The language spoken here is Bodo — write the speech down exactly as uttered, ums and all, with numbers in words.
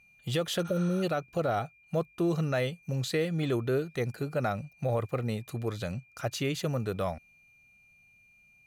यक्षगाननि रागफोरा मट्टू होननाय मुंसे मिलौदो देंखो गोनां महरफोरनि थुबुरजों खाथियै सोमोन्दो दं।